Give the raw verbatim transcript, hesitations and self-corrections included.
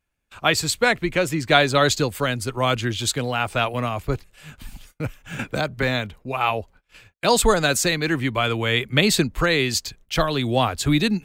I suspect because these guys are still friends that Roger's just going to laugh that one off. But that band, wow. Elsewhere in that same interview, by the way, Mason praised Charlie Watts, who he didn't